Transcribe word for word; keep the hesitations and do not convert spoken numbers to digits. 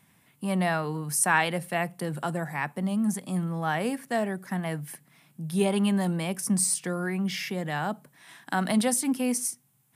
you know, side effect of other happenings in life that are kind of getting in the mix and stirring shit up. Um, and just in case